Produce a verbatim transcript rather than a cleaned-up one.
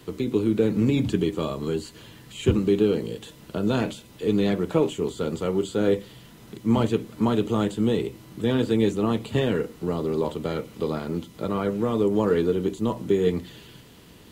The people who don't need to be farmers shouldn't be doing it. And that, in the agricultural sense, I would say, might, might apply to me. The only thing is that I care rather a lot about the land, and I rather worry that if it's not being